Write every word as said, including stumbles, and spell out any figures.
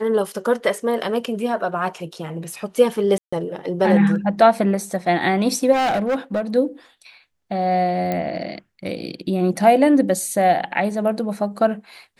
أنا لو افتكرت أسماء الأماكن دي هبقى ابعتلك يعني، بس حطيها في الليستة ال- البلد انا دي. هحطها في الليسته فعلا. انا نفسي بقى اروح برضو آه يعني تايلاند، بس آه عايزه برضو بفكر